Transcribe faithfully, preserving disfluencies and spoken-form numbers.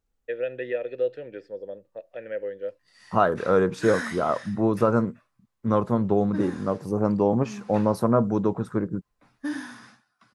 Evrende yargı dağıtıyor mu diyorsun o zaman ha- anime boyunca? Hayır, öyle bir şey yok. Ya bu zaten Naruto'nun doğumu değil. Naruto zaten doğmuş. Ondan sonra bu dokuz kuyruklu